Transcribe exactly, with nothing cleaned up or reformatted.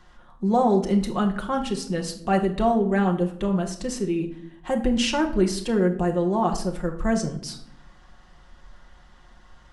lulled into unconsciousness by the dull round of domesticity, had been sharply stirred by the loss of her presence.